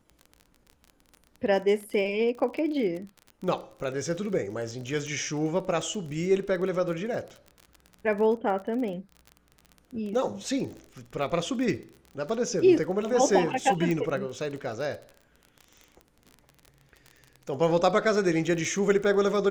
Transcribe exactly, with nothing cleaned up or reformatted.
Pra descer qualquer dia. Não, pra descer tudo bem, mas em dias de chuva, pra subir, ele pega o elevador direto. Pra voltar também. Isso. Não, sim, pra, pra subir. Não é pra descer, Isso, não tem como ele descer subindo pra sair de casa, é. Então, pra voltar pra casa dele em dia de chuva, ele pega o elevador